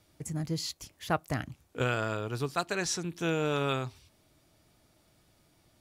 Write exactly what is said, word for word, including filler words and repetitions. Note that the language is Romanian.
în acești șapte ani? Uh, rezultatele sunt uh,